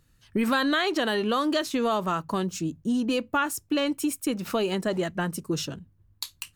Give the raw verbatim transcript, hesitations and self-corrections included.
River Niger na the longest river of our country. E dey pass plenty states before e enter the Atlantic Ocean.